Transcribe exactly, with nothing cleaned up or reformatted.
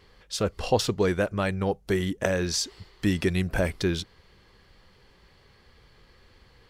So possibly that may not be as big an impact as